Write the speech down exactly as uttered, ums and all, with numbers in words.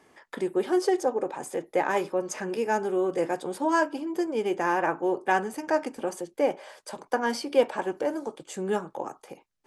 그리고 현실적으로 봤을 때 '아 이건 장기간으로 내가 좀 소화하기 힘든 일이다.'라고 라는 생각이 들었을 때 적당한 시기에 발을 빼는 것도 중요한 것 같아.